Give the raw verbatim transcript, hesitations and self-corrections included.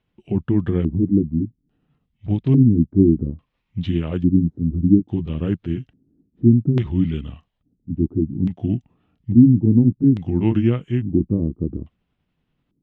Auto driver ᱞᱟᱹᱜᱤᱫ ᱵᱚᱛᱚᱨᱤᱧ ᱟᱹᱭᱠᱟᱹᱣ ᱮᱫᱟ ᱡᱮ ᱟᱡᱨᱮᱱ ᱥᱟᱸᱜᱷᱟᱨᱤᱭᱟᱹ ᱠᱚ ᱫᱟᱨᱟᱭᱛᱮ ᱪᱤᱱᱛᱟᱹᱭ ᱦᱩᱭ ᱞᱮᱱᱟ ᱡᱚᱠᱷᱮᱡ ᱩᱱᱠᱩ ᱵᱤᱱ ᱜᱚᱱᱚᱝ ᱛᱮ ᱜᱚᱲᱚ ᱨᱮᱭᱟᱜ ᱮ ᱜᱚᱴᱟ ᱟᱠᱟᱫᱟ।